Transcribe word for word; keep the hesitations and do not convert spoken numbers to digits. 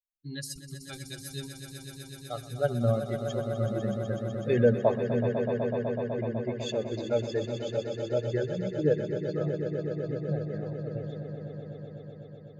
Aslında nadir çok nadir. Öyle bak. Bilindik şarkılar, sevdiğim şarkılar geldi mi giderim.